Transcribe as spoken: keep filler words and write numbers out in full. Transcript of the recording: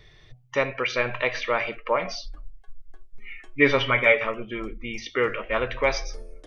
ten percent extra hit points. This was my guide how to do the Spirit of Ellet quest.